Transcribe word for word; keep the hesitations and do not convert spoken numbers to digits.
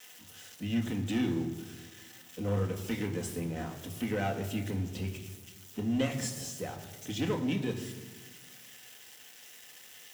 that you can do in order to figure this thing out, to figure out if you can take the next step. Because you don't need to